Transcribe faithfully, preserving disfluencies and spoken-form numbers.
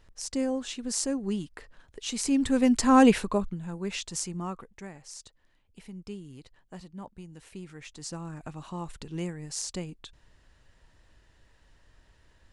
Still, she was so weak that she seemed to have entirely forgotten her wish to see Margaret dressed, if indeed that had not been the feverish desire of a half-delirious state.